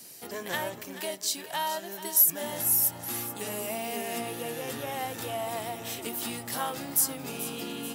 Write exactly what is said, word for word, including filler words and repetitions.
And I can get you out of this mess. Yeah, yeah, yeah, yeah, yeah. If you come to me,